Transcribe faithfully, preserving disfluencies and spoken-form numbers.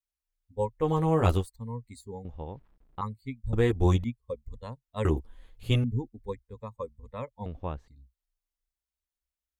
বৰ্তমানৰ ৰাজস্থানৰ কিছু অংশ আংশিকভাৱে বৈদিক সভ্যতা আৰু সিন্ধু উপত্যকা সভ্যতাৰ অংশ আছিল।